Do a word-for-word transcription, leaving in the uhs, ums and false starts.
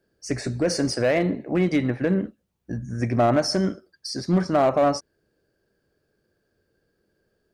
seg useggas n sebɛin win i d-yenneflen deg Meɣnasen s tmurt n Fransa.